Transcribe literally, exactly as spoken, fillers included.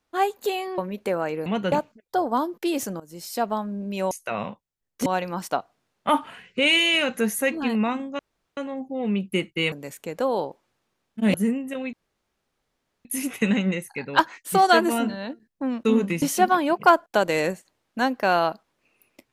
最近を見てはいる。まだやっとワンピースの実写版見終した。わりました。あ、へえ、私最近はい。漫画の方見てて、なんですけど、はい、全然追いついてないんですけど、あ、そうなんです実写版ね。うんうん。どうでした？実写版良かったです。なんか、